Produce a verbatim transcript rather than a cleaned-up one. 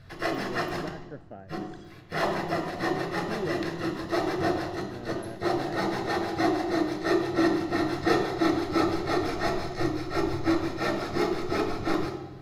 Sacrifice.